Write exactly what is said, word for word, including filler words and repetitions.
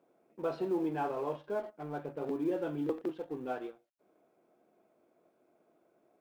Va ser nominada a l'Oscar en la categoria de millor actriu secundària.